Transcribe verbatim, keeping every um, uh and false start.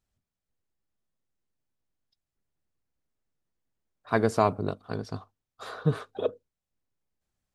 حاجة صعبة، لا حاجة صعبة.